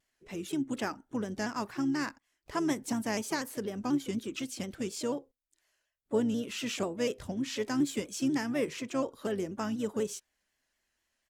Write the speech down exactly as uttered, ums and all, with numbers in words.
培训部长布伦丹·奥康纳，他们将在下次联邦选举之前退休。伯尼是首位同时当选新南威尔士州和联邦议会。